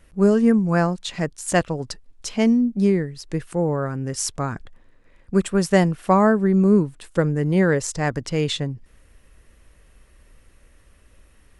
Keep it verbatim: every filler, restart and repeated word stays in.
William Welch had settled ten years before on this spot, which was then far removed from the nearest habitation.